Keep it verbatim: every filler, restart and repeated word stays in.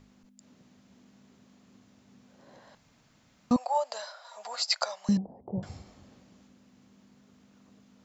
Погода в Усть-Камынске.